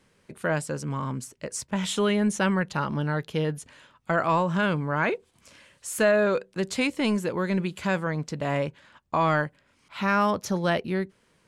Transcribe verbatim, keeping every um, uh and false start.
For us as moms, especially in summertime when our kids are all home, right? So the two things that we're going to be covering today are how to let your